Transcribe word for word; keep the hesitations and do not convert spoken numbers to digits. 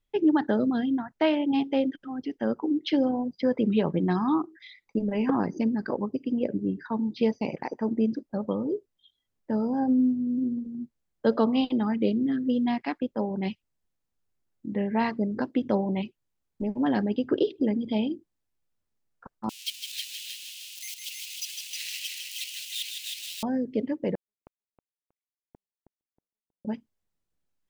Thế nhưng mà tớ mới nói tên, nghe tên thôi chứ tớ cũng chưa chưa tìm hiểu về nó, thì mới hỏi xem là cậu có cái kinh nghiệm gì không, chia sẻ lại thông tin giúp tớ với. Tớ um, tớ có nghe nói đến uh, Vina Capital này, Dragon Capital này, nếu mà là mấy cái quỹ thì là như thế. Có kiến thức về đó.